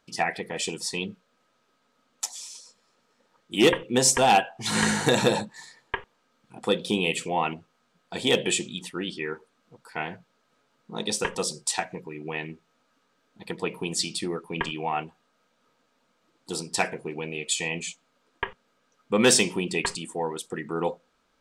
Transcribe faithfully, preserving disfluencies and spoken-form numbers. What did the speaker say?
tactic I should have seen. Yep, missed that. I played king h one. Uh, he had bishop e three here. Okay. Well, I guess that doesn't technically win. I can play queen c two or queen d one. Doesn't technically win the exchange. But missing queen takes d four was pretty brutal.